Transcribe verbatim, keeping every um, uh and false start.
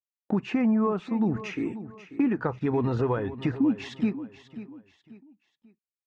к учению о случае, или, как его называют технически,